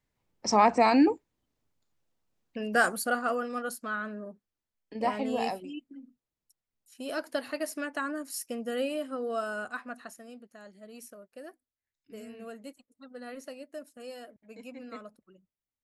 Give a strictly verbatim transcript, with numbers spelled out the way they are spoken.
سمعت عنه. لا بصراحة أول مرة أسمع عنه. ده حلو يعني قوي. في في أكتر حاجة سمعت عنها في اسكندرية هو أحمد حسنين بتاع الهريسة وكده، لأن مم. والدتي بتحب الهريسة جدا فهي بتجيب منه على طول يعني.